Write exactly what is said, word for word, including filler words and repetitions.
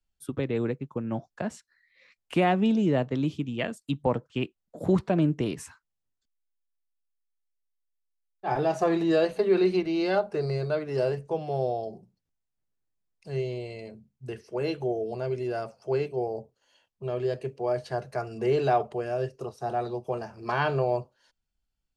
superhéroe que conozcas, ¿qué habilidad elegirías y por qué justamente esa? Ah, las habilidades que yo elegiría, tener habilidades como eh, de fuego, una habilidad fuego, una habilidad que pueda echar candela o pueda destrozar algo con las manos.